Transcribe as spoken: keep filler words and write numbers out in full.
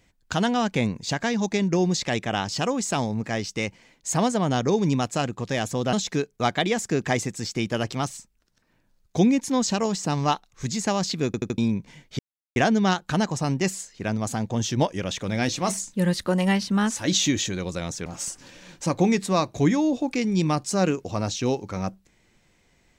神奈川県社会保険労務士会から社労士さんをお迎えして、さまざまな労務にまつわることや相談を楽しく分かりやすく解説していただきます。今月の社労士さんは藤沢支部員平沼かな子さんです。平沼さん、今週もよろしくお願いします。よろしくお願いします。最終週でございます。さあ、今月は雇用保険にまつわるお話を伺って